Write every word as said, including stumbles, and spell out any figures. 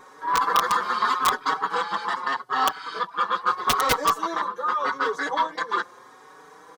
This little girl who was courting me